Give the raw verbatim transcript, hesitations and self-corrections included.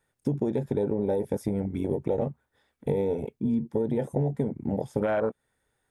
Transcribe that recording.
Tú podrías crear un live así en vivo, claro, eh, y podrías como que mostrar